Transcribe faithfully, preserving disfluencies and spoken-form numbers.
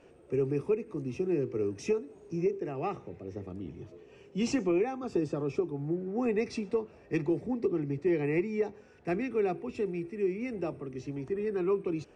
pero mejores condiciones de producción y de trabajo para esas familias. Y ese programa se desarrolló con un buen éxito en conjunto con el Ministerio de Ganadería, también con el apoyo del Ministerio de Vivienda, porque si el Ministerio de Vivienda no autoriza